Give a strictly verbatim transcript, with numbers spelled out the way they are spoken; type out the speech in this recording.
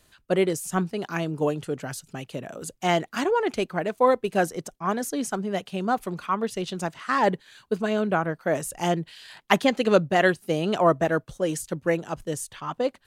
but it is something I am going to address with my kiddos. And I don't want to take credit for it because it's honestly something that came up from conversations I've had with my own daughter, Chris. And I can't think of a better thing or a better place to bring up this topic